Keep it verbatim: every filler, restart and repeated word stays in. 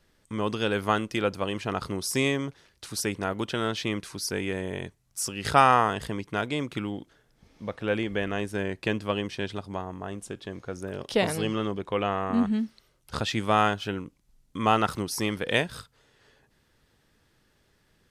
מאוד רלוונטי לדברים שאנחנו עושים, דפוסי התנהגות של אנשים, דפוסי uh, צריכה, איך הם מתנהגים, כאילו בכללי בעיניי זה כן דברים שיש לך במיינדסט שהם כזה כן. עוזרים לנו בכל החשיבה של מה אנחנו עושים ואיך.